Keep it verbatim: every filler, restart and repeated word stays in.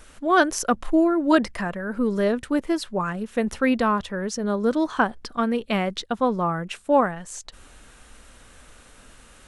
Once a poor woodcutter who lived with his wife and three daughters in a little hut on the edge of a large forest.